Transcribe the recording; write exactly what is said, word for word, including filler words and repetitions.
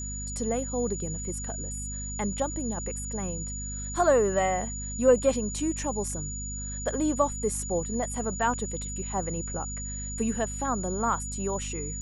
to lay hold again of his cutlass, and jumping up exclaimed, "Hullo there! You are getting too troublesome. But leave off this sport and let's have a bout of it if you have any pluck, for you have found the last to your shoe."